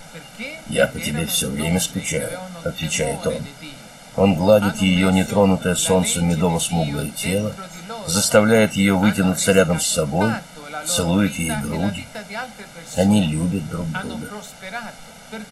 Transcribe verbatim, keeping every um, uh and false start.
«Я по тебе все время скучаю», — отвечает он. Он гладит ее нетронутое солнцем медово-смуглое тело, заставляет ее вытянуться рядом с собой, целует ей груди. Они любят друг друга.